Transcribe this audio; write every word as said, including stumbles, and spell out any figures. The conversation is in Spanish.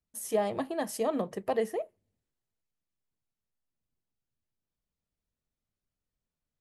demasiada imaginación, ¿no te parece?